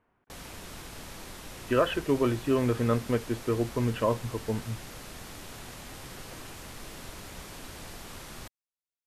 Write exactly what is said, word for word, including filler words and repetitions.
Die rasche Globalisierung der Finanzmärkte ist für Europa mit Chancen verbunden.